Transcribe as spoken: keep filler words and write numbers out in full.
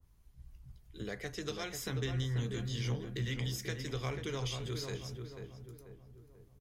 La cathédrale Saint-Bénigne de Dijon est l'église cathédrale de l'archidiocèse.